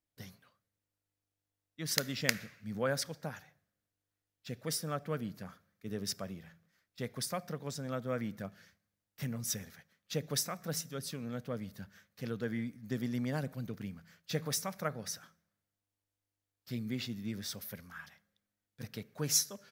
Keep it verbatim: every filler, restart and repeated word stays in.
degno. Dio sta dicendo, mi vuoi ascoltare? C'è questo nella tua vita che deve sparire. C'è quest'altra cosa nella tua vita che non serve. C'è quest'altra situazione nella tua vita che lo devi, devi eliminare quanto prima. C'è quest'altra cosa che invece ti deve soffermare. Perché questo